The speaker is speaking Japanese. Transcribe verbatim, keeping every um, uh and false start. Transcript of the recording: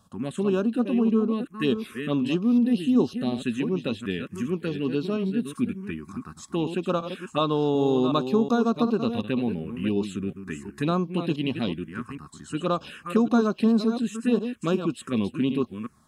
まあ、そのやり方もいろいろあって、あの自分で費用を負担して自分たちで自分たちのデザインで作るっていう形と、それから、あのーまあ、教会が建てた建物を利用するっていうテナント的に入るっていう形、それから教会が建設して、まあ、いくつかの国と